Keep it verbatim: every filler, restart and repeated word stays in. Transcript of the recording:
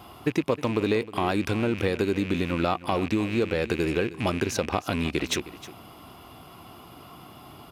രണ്ടായിരത്തി പത്തൊമ്പതിലെ ആയുധങ്ങൾ ഭേദഗതി ബില്ലിനുള്ള ഔദ്യോഗിക ഭേദഗതികൾ മന്ത്രിസഭ അംഗീകരിച്ചു.